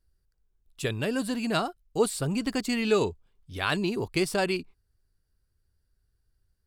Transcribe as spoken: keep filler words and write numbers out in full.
చెన్నైలో జరిగిన ఓ సంగీత కచేరీలో యాన్నీ ఒకేసారి